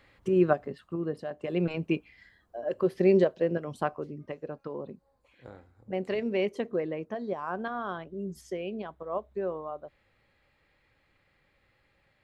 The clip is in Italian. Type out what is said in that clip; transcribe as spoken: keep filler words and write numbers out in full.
che esclude certi alimenti, eh, costringe a prendere un sacco di integratori. Ah, Mentre invece quella italiana insegna proprio ad